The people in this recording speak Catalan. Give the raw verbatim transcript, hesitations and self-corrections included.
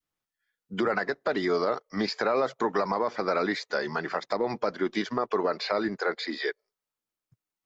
Durant aquest període, Mistral es proclamava federalista i manifestava un patriotisme provençal intransigent.